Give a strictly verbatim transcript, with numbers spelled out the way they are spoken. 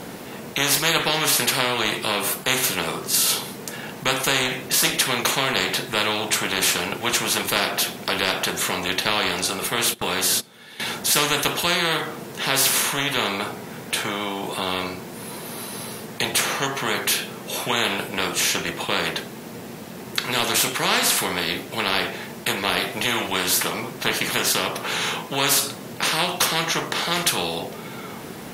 is made up almost entirely of eighth notes, but they seek to incarnate that old tradition, which was in fact adapted from the Italians in the first place, so that the player has freedom to um, interpret when notes should be played. Now, the surprise for me when I, in my new wisdom, picking this up, was how contrapuntal